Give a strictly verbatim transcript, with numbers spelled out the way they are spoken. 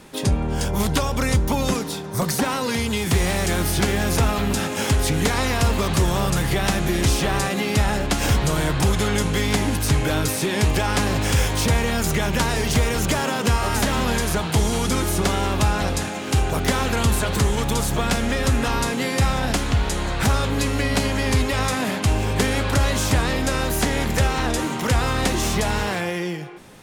В добрый путь вокзалы не верят слезам, теряя в вагонах обещания. Но я буду любить тебя всегда, через года и через города. Вокзалы забудут слова, по кадрам сотрут воспоминания. Обними меня и прощай навсегда, прощай.